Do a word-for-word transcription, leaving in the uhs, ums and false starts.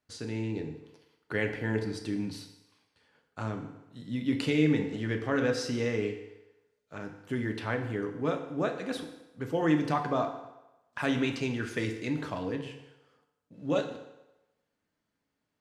listening and grandparents and students. Um, you, you came and you've been part of F C A uh, through your time here. What, what, I guess, before we even talk about how you maintain your faith in college, what